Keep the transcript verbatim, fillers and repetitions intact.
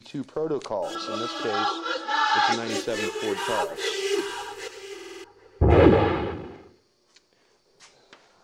two protocols. In this case, it's a ninety-seven Ford Taurus.